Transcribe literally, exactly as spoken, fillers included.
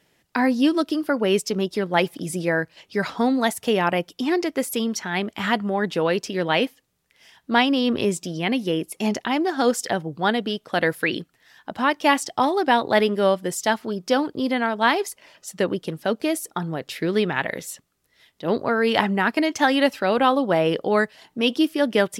Are you looking for ways to make your life easier, your home less chaotic, and at the same time add more joy to your life? My name is Deanna Yates, and I'm the host of Wanna Be Clutter-Free, a podcast all about letting go of the stuff we don't need in our lives so that we can focus on what truly matters. Don't worry, I'm not going to tell you to throw it all away or make you feel guilty